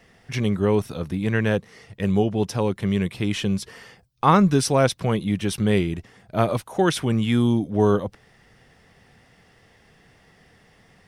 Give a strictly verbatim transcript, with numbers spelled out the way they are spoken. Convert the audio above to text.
burgeoning growth of the internet and mobile telecommunications. On this last point you just made, uh, of course, when you were a